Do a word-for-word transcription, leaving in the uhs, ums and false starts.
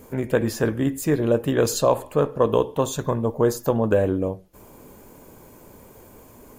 vendita di servizi relativi al software prodotto secondo questo modello.